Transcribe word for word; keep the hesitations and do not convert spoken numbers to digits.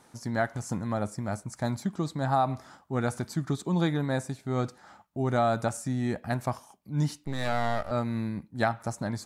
Sie merken das dann immer, dass sie meistens keinen Zyklus mehr haben oder dass der Zyklus unregelmäßig wird oder dass sie einfach nicht mehr, ähm, ja, dass dann eigentlich